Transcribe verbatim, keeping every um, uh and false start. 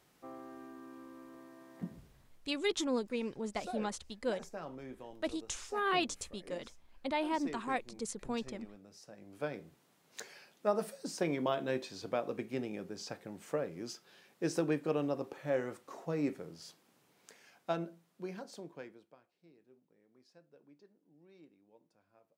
The original agreement was that so, he must be good, but he tried to be good, and I hadn't the heart to disappoint him. In the same vein. Now, the first thing you might notice about the beginning of this second phrase is that we've got another pair of quavers. And we had some quavers back here, didn't we? And we said that we didn't really want to have